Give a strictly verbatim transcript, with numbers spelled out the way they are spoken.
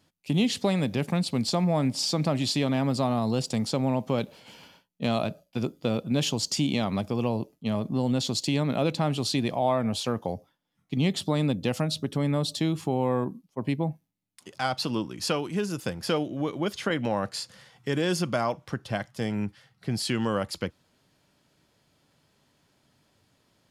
Can you explain the difference when someone, sometimes you see on Amazon on a listing, someone will put, you know, the, the initials T M, like the little, you know, little initials T M, and other times you'll see the R in a circle. Can you explain the difference between those two for, for people? Absolutely. So here's the thing. So w- with trademarks, it is about protecting consumer expectations.